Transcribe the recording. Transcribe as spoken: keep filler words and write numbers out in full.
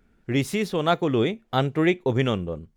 ঋষি ছোনাকলৈ আন্তৰিক অভিনন্দন